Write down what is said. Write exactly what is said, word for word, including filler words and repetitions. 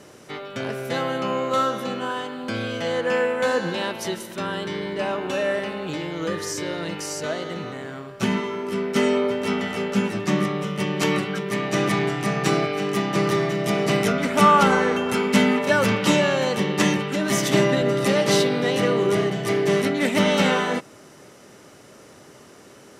I fell in love and I needed a roadmap to find out where he lives, so excited now.